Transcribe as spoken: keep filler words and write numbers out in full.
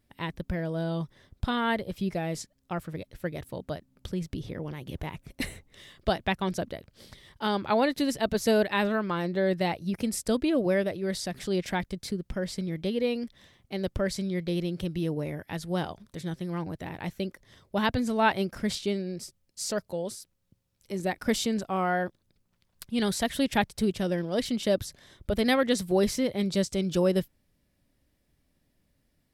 at the Parallel Pod if you guys are forget- forgetful, but please be here when I get back. But back on subject. Um, I wanted to do this episode as a reminder that you can still be aware that you are sexually attracted to the person you're dating, and the person you're dating can be aware as well. There's nothing wrong with that. I think what happens a lot in Christian circles is that Christians are, you know, sexually attracted to each other in relationships, but they never just voice it and just enjoy the